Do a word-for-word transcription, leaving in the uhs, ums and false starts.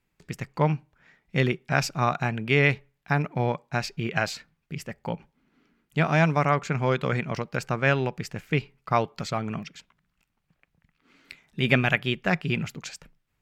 piste com eli sangnosis piste com ja ajanvarauksen hoitoihin osoitteesta vello piste fi kautta Sangnosis. Liikemäärä kiittää kiinnostuksesta.